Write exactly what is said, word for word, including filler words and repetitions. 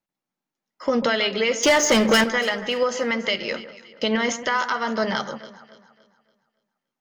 Junto a la iglesia se encuentra el antiguo cementerio, que no está abandonado.